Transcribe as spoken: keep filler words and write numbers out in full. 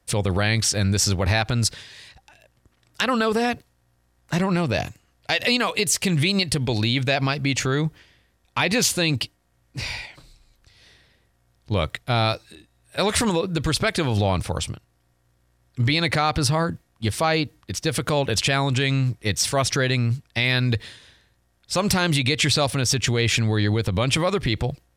fill the ranks, and this is what happens. I don't know that. I don't know that. I, you know, it's convenient to believe that might be true. I just think, look, uh, I look from the perspective of law enforcement. Being a cop is hard. You fight. It's difficult. It's challenging. It's frustrating. And sometimes you get yourself in a situation where you're with a bunch of other people